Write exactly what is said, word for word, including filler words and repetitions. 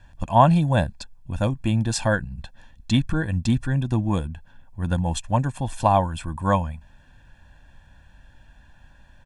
But on he went, without being disheartened, deeper and deeper into the wood, where the most wonderful flowers were growing.